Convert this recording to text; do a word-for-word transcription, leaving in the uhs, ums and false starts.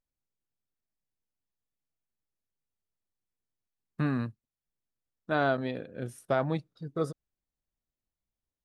Mm, nada, mi- está muy chistoso.